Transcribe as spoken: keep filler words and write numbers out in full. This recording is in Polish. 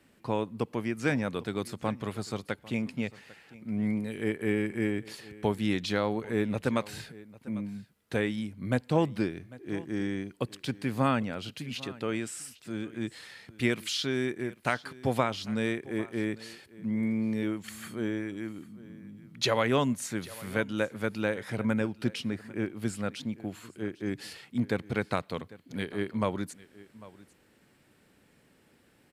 do powiedzenia do tego, co pan profesor tak pięknie y, y, y, powiedział y, na temat y, tej metody y, y, odczytywania. Rzeczywiście to jest y, y, pierwszy y, tak poważny y, y, y, y, działający wedle, wedle hermeneutycznych y, wyznaczników y, y, interpretator y, y, Maurycy.